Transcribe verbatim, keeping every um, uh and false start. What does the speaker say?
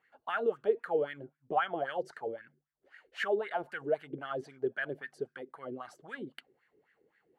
I love Bitcoin, buy my altcoin. Shortly after recognizing the benefits of Bitcoin last week,